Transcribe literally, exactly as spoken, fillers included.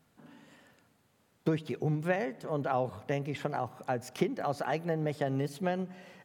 Durch die Umwelt und auch, denke ich schon auch als Kind aus eigenen Mechanismen